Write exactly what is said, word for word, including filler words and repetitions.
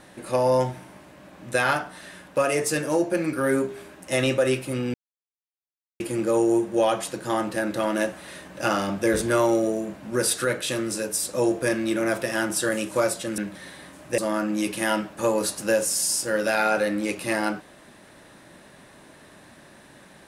you call that, but it's an open group. Anybody can can go watch the content on it. Um, there's no restrictions. It's open. You don't have to answer any questions on. You can't post this or that, and you can't